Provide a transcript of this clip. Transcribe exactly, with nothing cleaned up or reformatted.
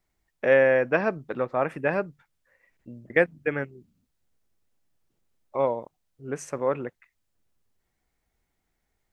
آه دهب، لو تعرفي دهب. بجد من. اه، لسه بقول لك.